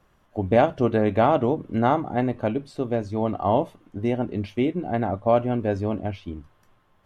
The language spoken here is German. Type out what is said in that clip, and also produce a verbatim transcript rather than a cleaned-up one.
Roberto Delgado nahm eine Calypso-Version auf, während in Schweden eine Akkordeon-Version erschien.